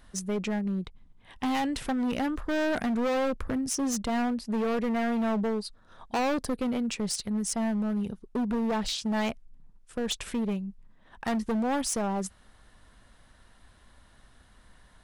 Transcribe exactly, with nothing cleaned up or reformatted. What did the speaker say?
as they journeyed, and from the emperor and royal princes down to the ordinary nobles, all took an interest in the ceremony of Ubuyashinae, first feeding, and the more so as